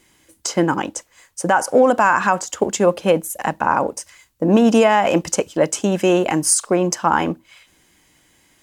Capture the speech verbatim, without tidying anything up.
tonight. So that's all about how to talk to your kids about the media, in particular T V and screen time.